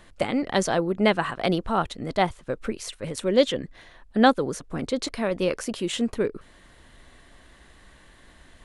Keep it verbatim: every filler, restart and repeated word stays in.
Then, as I would never have any part in the death of a priest for his religion, another was appointed to carry the execution through.